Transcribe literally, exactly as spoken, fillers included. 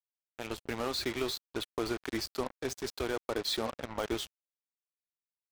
En los primeros siglos después de Cristo, esta historia apareció en varios